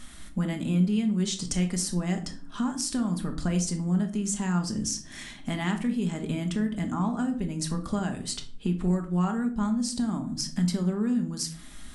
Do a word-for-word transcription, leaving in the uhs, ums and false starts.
When an Indian wished to take a sweat, hot stones were placed in one of these houses, and after he had entered and all openings were closed, he poured water upon the stones until the room was